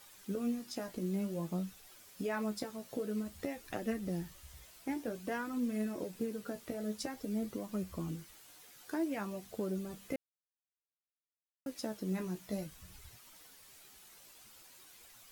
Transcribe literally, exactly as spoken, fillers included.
lunyo catine woko. Yamo chako kodo matek adada. Ento dano meno obedo ka telo catine dwoko i kono. Ka yamo kodo matek catine matek.